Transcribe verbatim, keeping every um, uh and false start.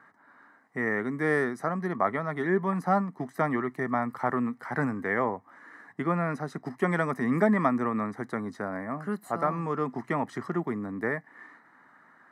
예. 근데 사람들이 막연하게 일본산, 국산 요렇게만 가르는 가르는데요. 이거는 사실 국경이란 것은 인간이 만들어 놓은 설정이잖아요. 그렇죠. 바닷물은 국경 없이 흐르고 있는데